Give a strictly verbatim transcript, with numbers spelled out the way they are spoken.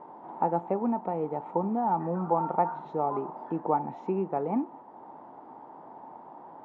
Agafeu una paella fonda amb un bon raig d'oli i quan estigui calent,